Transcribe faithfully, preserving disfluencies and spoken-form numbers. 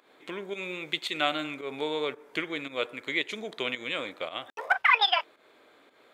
붉은 빛이 나는 그 뭐가 들고 있는 것 같은데 그게 중국 돈이군요. 그러니까